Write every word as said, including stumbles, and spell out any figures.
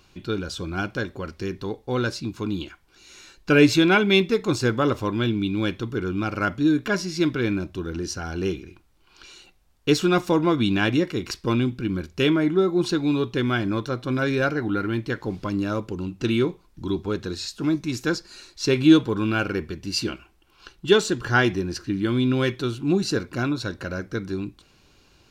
de la sonata, el cuarteto o la sinfonía. Tradicionalmente conserva la forma del minueto, pero es más rápido y casi siempre de naturaleza alegre. Es una forma binaria que expone un primer tema y luego un segundo tema en otra tonalidad, regularmente acompañado por un trío, grupo de tres instrumentistas, seguido por una repetición. Joseph Haydn escribió minuetos muy cercanos al carácter de un